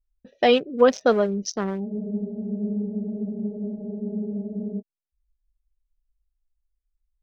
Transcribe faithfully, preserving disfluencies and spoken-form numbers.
Faint whistling sound.